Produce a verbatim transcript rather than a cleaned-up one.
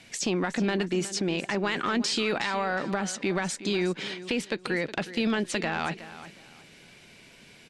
team recommended these to me. I went onto our Recipe Rescue Facebook group a few months ago. I